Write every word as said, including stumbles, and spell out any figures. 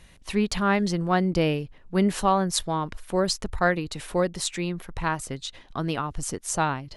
Three times in one day, Windfall and Swamp forced the party to ford the stream for passage on the opposite side.